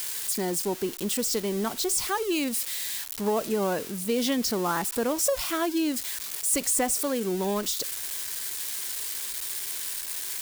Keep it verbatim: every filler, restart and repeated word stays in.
listeners will be interested in not just how you've brought your vision to life, but also how you've successfully launched